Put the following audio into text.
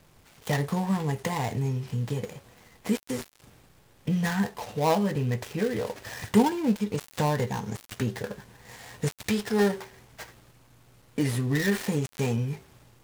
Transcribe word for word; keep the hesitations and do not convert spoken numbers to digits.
You gotta go around like that, and then you can get it. This is not quality material. Don't even get me started on the speaker. The speaker is rear-facing,